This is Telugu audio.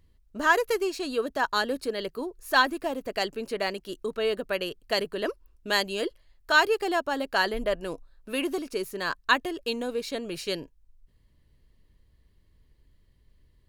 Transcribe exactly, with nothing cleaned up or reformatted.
భారతదేశ యువత ఆలోచనలకు సాధికారత కల్పించడానికి ఉపయోగపడే కరికులం, మాన్యువల్, కార్యకలాపాల కాలెండర్ను విడుదల చేసిన అటల్ ఇన్నోవేషన్ మిషన్.